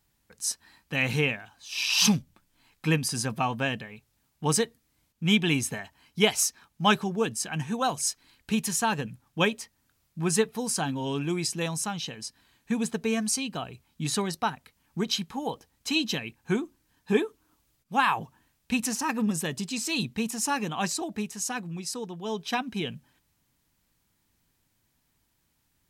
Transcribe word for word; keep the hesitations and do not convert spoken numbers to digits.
They're here. Shoom! Glimpses of Valverde. Was it? Nibali's there. Yes, Michael Woods. And who else? Peter Sagan. Wait, was it Fulsang or Luis Leon Sanchez? Who was the B M C guy? You saw his back. Richie Porte. T J. Who? Who? Wow. Peter Sagan was there. Did you see? Peter Sagan. I saw Peter Sagan. We saw the world champion.